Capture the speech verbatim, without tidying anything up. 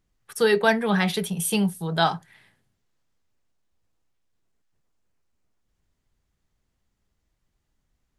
作为观众还是挺幸福的。